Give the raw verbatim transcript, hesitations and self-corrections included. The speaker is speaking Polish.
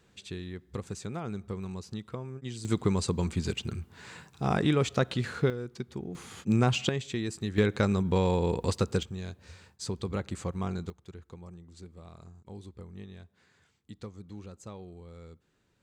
profesjonalnym pełnomocnikom niż zwykłym osobom fizycznym. A ilość takich tytułów na szczęście jest niewielka, no bo ostatecznie są to braki formalne, do których komornik wzywa o uzupełnienie i to wydłuża całą